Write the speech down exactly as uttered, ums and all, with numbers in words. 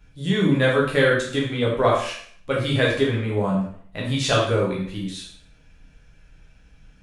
You never cared to give me a brush, but he has given me one, and he shall go in peace.